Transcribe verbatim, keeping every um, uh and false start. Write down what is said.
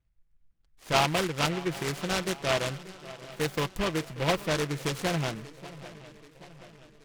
ਸ਼ਾਮਲ ਰੰਗ ਵਿਸ਼ੇਸ਼ਣਾਂ ਦੇ ਕਾਰਨ ਸੇਸੋਥੋ ਵਿੱਚ ਬਹੁਤ ਸਾਰੇ ਵਿਸ਼ੇਸ਼ਣ ਹਨ।